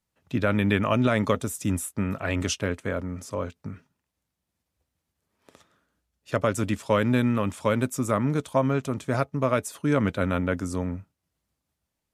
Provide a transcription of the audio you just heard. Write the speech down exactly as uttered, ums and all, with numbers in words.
die dann in den Online-Gottesdiensten eingestellt werden sollten. Ich habe also die Freundinnen und Freunde zusammengetrommelt und wir hatten bereits früher miteinander gesungen.